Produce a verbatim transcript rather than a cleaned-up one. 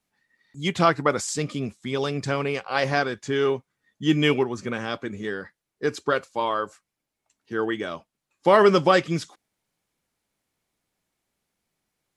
You talked about a sinking feeling, Tony. I had it too. You knew what was going to happen here. It's Brett Favre. Here we go. Favre and the Vikings